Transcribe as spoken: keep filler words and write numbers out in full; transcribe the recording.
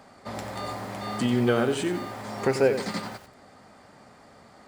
Do you know how to shoot? Press X.